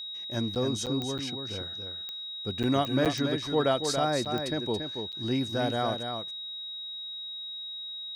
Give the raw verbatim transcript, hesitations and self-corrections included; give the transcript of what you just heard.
and those, and those who worship, who worship there. there. But do not, but do measure, not measure the court outside, outside the temple. The temple. Leave, Leave that out. out.